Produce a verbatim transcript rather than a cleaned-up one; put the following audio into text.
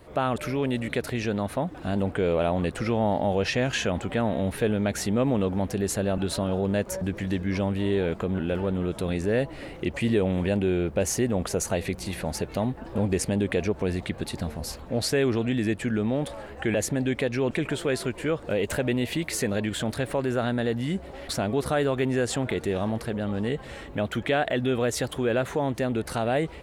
parle toujours une éducatrice jeune enfant, hein, donc euh, voilà, on est toujours en, en recherche, en tout cas on, on fait le maximum, on a augmenté les salaires de deux cents euros net depuis le début janvier euh, comme la loi nous l'autorisait, et puis on vient de passer, donc ça sera effectif en septembre, donc des semaines de quatre jours pour les équipes petite enfance. On sait aujourd'hui, les études le montrent, que la semaine de quatre jours, quelles que soient les structures, euh, est très bénéfique, c'est une réduction très forte des arrêts maladie, c'est un gros travail d'organisation qui a été vraiment très bien mené, mais en tout cas elle devrait s'y retrouver à la fois en termes de travail